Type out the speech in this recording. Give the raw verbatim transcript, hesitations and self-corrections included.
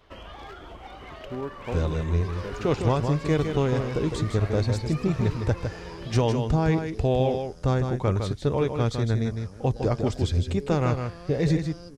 Niin George Martin kertoi, että yksinkertaisesti niin, että John tai Paul tai kuka nyt sitten olikaan siinä, niin otti akustisen kitaran ja esitti